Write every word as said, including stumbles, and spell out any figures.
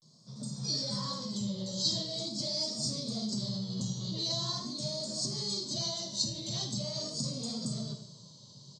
Jak nie przyjdzie, przyjedzie. Jak nie przyjdzie, przyjedzie, przyjedzie.